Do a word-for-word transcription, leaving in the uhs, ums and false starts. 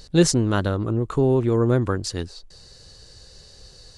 Listen, madam, and recall your remembrances.